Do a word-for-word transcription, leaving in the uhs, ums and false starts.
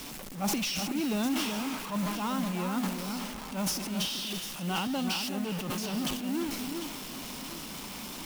Was ich spiele, kommt daher, dass ich an einer anderen Stelle Dozent bin